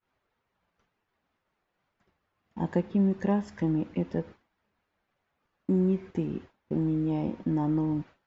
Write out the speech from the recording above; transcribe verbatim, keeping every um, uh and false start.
А какими красками, это не ты поменяй на новом